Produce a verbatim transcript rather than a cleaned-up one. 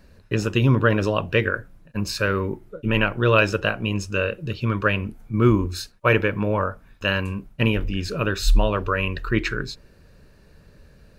is that the human brain is a lot bigger. And so you may not realize that that means the, the human brain moves quite a bit more than any of these other smaller brained creatures.